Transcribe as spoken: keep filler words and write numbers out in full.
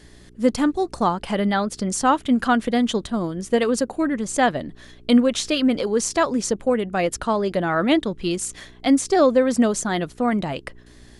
The temple clock had announced in soft and confidential tones that it was a quarter to seven, in which statement it was stoutly supported by its colleague on our mantelpiece, and still there was no sign of Thorndyke.